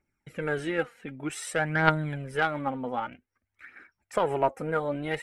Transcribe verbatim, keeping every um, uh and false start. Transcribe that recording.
tmaziɣt deg ussan-a imenza n Remḍan. D tablaḍt-nniḍen